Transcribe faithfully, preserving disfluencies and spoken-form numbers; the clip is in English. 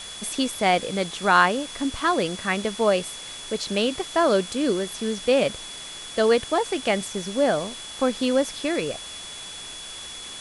he said in a dry, compelling kind of voice, which made the fellow do as he was bid, though it was against his will, for he was curious.